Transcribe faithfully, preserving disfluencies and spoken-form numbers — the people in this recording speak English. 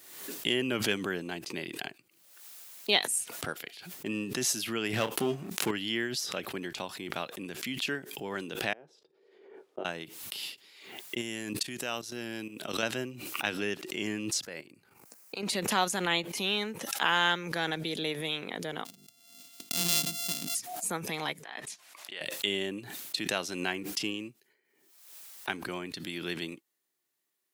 in November in nineteen eighty-nine. Yes. Perfect. And this is really helpful for years, like when you're talking about in the future or in the past. Like in two thousand eleven, I lived in Spain. In two thousand nineteen, I'm gonna be living, I don't know, something like that. Yeah, in two thousand nineteen, I'm going to be living